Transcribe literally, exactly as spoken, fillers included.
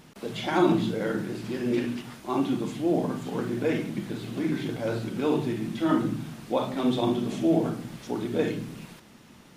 The challenge there is getting it onto the floor for a debate, because the leadership has the ability to determine what comes onto the floor for debate.